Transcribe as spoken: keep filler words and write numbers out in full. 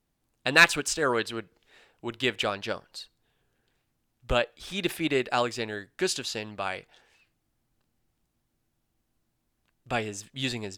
And that's what steroids would, would give Jon Jones. But he defeated Alexander Gustafsson by by his using his